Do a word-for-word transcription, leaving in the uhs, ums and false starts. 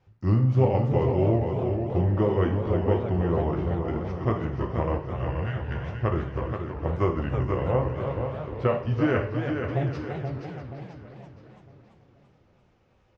은서 아빠도 본가가 이 강박동이라고 하시는데 축하드립니다. 반갑습니다. 축하드립니다. 감사드립니다. 자, 이제, 이제,